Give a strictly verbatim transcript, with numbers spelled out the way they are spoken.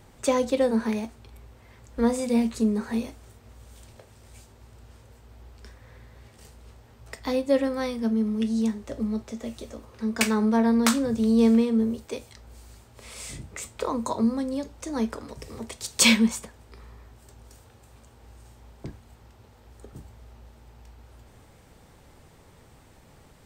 じゃあ飽きるの早い。マジで飽きんの早い。アイドル前髪もいいやんって思ってたけど、なんか南原の日の ディーエムエム 見てちょっとなんかあんま似合ってないかもと思って切っちゃいました。